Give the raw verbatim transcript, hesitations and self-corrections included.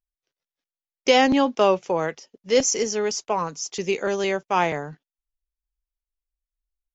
Daniel Beaufort: This is a response to the earlier fire.